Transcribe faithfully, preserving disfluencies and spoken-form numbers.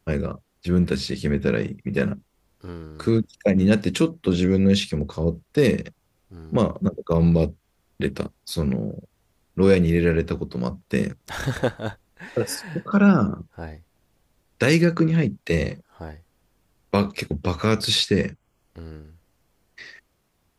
前が自分たちで決めたらいいみたいなうん。空気感になって、ちょっと自分の意識も変わって、うん。まあ、なんか頑張れた。その、牢屋に入れられたこともあって、ただそこからはい。大学に入って、はい。ば、結構爆発して、うん。